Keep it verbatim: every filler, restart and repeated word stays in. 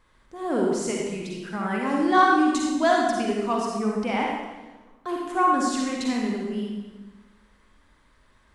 "Though," said Beauty, crying, "I love you too well to be the cause of your death. I promise to return in a week."